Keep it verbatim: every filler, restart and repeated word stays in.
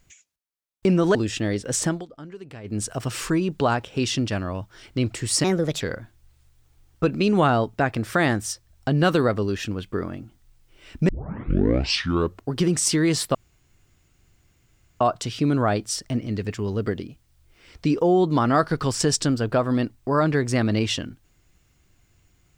In the revolutionaries assembled under the guidance of a free black Haitian general named Toussaint Louverture. But meanwhile, back in France, another revolution was brewing. Europe were giving serious thought thought to human rights and individual liberty. The old monarchical systems of government were under examination.